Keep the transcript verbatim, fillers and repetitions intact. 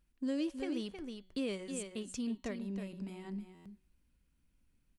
Louis Philippe is eighteen thirty made man.